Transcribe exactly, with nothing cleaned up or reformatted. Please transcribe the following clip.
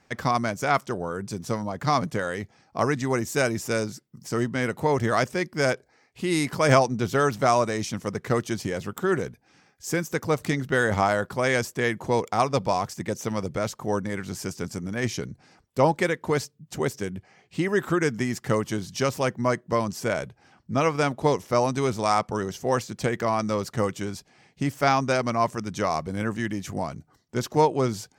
my comments afterwards and some of my commentary. I'll read you what he said. He says, so he made a quote here. I think that he, Clay Helton, deserves validation for the coaches he has recruited. Since the Cliff Kingsbury hire, Clay has stayed, quote, out of the box to get some of the best coordinators' assistants in the nation. Don't get it quist- twisted. He recruited these coaches just like Mike Bohn said. None of them, quote, fell into his lap or he was forced to take on those coaches. He found them and offered the job and interviewed each one. This quote was